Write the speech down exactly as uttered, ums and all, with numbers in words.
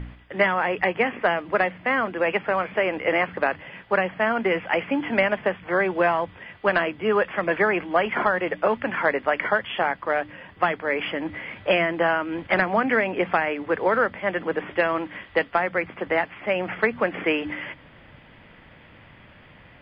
Now, I, I guess um, what I found, I guess I want to say and, and ask about, what I found is I seem to manifest very well when I do it from a very lighthearted, open-hearted, like heart chakra vibration. And um, and I'm wondering if I would order a pendant with a stone that vibrates to that same frequency.